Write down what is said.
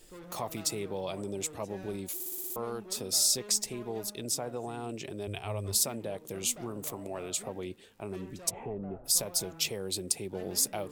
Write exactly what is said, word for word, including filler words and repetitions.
coffee table, and then there's probably four to six tables inside the lounge, and then out on the sun deck there's room for more. There's probably, I don't know, maybe ten sets of chairs and tables out